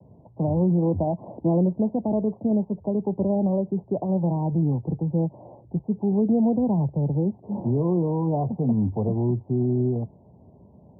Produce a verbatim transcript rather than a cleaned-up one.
svého života. No ale my jsme se paradoxně nesetkali poprvé na letišti, ale v rádiu, protože ty jsi původně moderátor, víš? Jo, jo, já jsem po revoluci